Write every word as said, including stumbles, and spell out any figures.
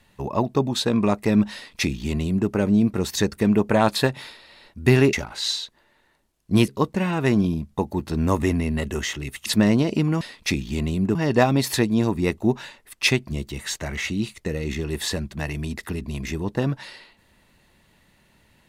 autobusem, vlakem či jiným dopravním prostředkem do práce, byly čas. Nic otrávení, pokud noviny nedošly. Nicméně i mno či jiným dohé dámy středního věku, včetně těch starších, které žili v Saint Mary Mead klidným životem,